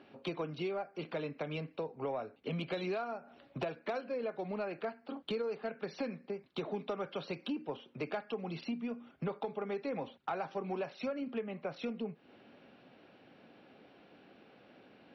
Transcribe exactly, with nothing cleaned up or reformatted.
que conlleva el calentamiento global. En mi calidad de alcalde de la comuna de Castro, quiero dejar presente que junto a nuestros equipos de Castro Municipio nos comprometemos a la formulación e implementación de un